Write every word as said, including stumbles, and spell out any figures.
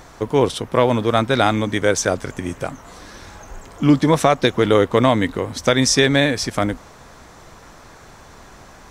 Corso, provano durante l'anno diverse altre attività. L'ultimo fatto è quello economico, stare insieme si fanno